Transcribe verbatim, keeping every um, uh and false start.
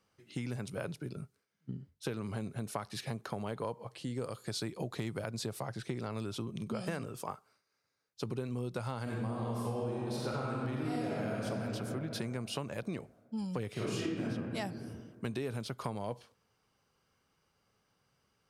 hele hans verdensbillede. Mm. Selvom han, han faktisk han kommer ikke op og kigger og kan se, okay, verden ser faktisk helt anderledes ud, end den gør mm. hernede fra. Så på den måde, der har han en meget, meget forrige, der har han et billede af, som han selvfølgelig tænker, sådan er den jo, mm. for jeg kan jo se det. Altså. Yeah. Men det, at han så kommer op